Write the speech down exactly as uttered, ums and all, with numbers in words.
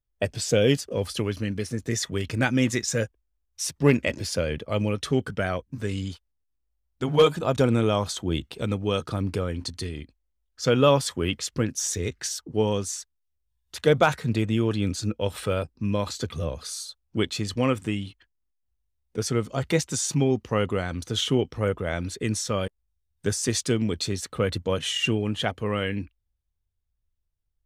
episode of Stories Mean Business this week, and that means it's a sprint episode. I want to talk about the the work that I've done in the last week and the work I'm going to do. So last week, sprint six, was to go back and do the Audience and Offer Masterclass, which is one of the the sort of, I guess, the small programs, the short programs inside the system, which is created by Sean Chaperone.